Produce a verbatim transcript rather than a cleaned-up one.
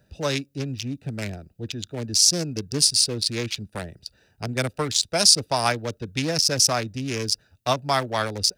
play ng command, which is going to send the disassociation frames. I'm going to first specify what the B S S I D is of my wireless